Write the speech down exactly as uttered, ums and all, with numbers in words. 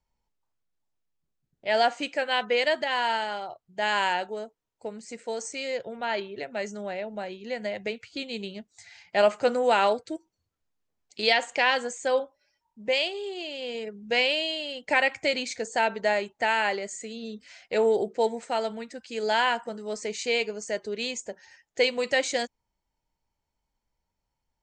Ela fica na beira da, da água, como se fosse uma ilha, mas não é uma ilha, né? É bem pequenininha. Ela fica no alto e as casas são bem, bem características, sabe, da Itália, assim. Eu, o povo fala muito que lá, quando você chega, você é turista, tem muita chance